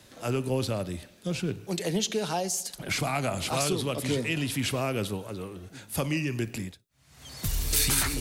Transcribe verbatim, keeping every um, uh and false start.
Also großartig. Na schön. Und Enischke heißt? Schwager. Schwager so, ist was okay. wie, ähnlich wie Schwager, so. Also Familienmitglied.